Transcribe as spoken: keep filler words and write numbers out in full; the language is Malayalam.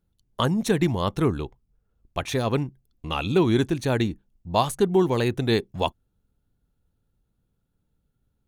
അഞ്ച് അടി മാത്രേ ഉള്ളൂ, പക്ഷേ അവൻ നല്ല ഉയരത്തിൽ ചാടി ബാസ്കറ്റ്ബോൾ വളയത്തിന്റെ വ